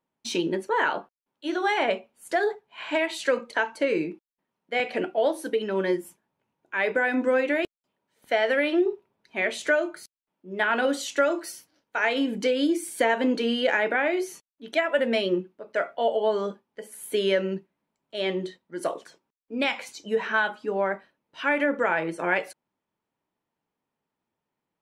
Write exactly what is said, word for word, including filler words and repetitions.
machine as well. Either way, still hair stroke tattoo. They can also be known as eyebrow embroidery, feathering, hair strokes, nano strokes, five D, seven D eyebrows. You get what I mean, but they're all the same end result. Next, you have your powder brows, alright?